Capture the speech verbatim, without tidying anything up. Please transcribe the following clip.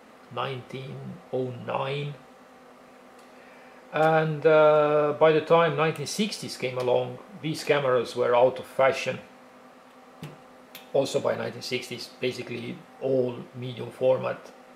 nineteen oh nine. And uh, by the time nineteen sixties came along, these cameras were out of fashion. Also by nineteen sixties, basically all medium format